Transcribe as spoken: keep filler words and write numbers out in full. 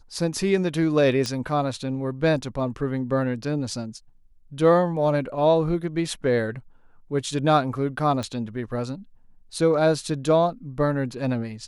since he and the two ladies and Coniston were bent upon proving Bernard's innocence. Durham wanted all who could be spared, which did not include Coniston, to be present, so as to daunt Bernard's enemies.